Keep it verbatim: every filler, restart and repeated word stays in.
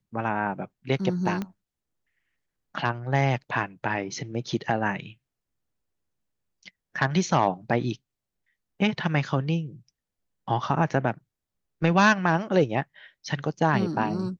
เวลาแบบเรียกอือฮึเก็บตังค์ครั้งแรกผ่านไปฉันไม่คิดอะไรครั้งที่สองไปอีกเอ๊ะทำไมเขานิ่งอ๋อเขาอาจจะแบบไม่ว่างมั้งอะไรอย่างเงี้ยฉันก็จ่าอืยไปม